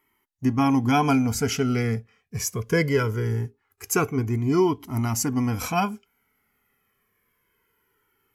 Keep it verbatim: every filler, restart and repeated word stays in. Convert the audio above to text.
דיברנו גם על נושא של אסטרטגיה וקצת מדיניות, הנעשה במרחב.